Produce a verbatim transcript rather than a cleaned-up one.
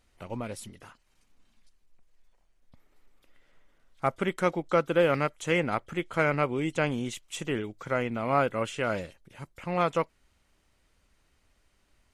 라고 말했습니다. 아프리카 국가들의 연합체인 아프리카연합 의장이 이십칠일 우크라이나와 러시아의 평화적